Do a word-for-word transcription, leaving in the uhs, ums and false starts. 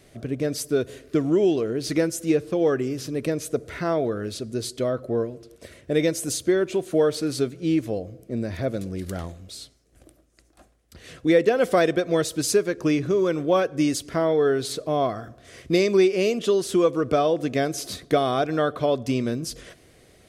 but against the, the rulers, against the authorities, and against the powers of this dark world, and against the spiritual forces of evil in the heavenly realms. We identified a bit more specifically who and what these powers are, namely angels who have rebelled against God and are called demons,